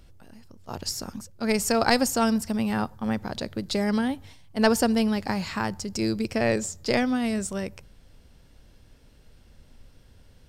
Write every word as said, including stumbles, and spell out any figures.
I have a lot of songs. Okay, so I have a song that's coming out on my project with Jeremiah, and that was something like I had to do because Jeremiah is like